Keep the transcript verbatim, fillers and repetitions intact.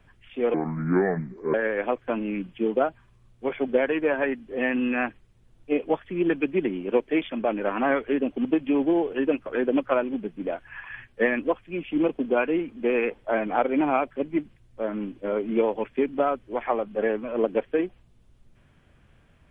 Sierra Leone halkan jooga wuxuu gaadhay ahayd in waqtigii la bedelay rotation baan iraahnayo ciidanku la joogo ciidanka ciidamo kale lagu bedilaa waqtigiisii markuu gaadhay arrimaha kadib iyo horseedbaad waxa la dareemay la gartay